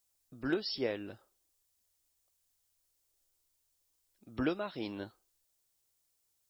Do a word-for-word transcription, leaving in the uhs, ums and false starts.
Bleu ciel. Bleu marine.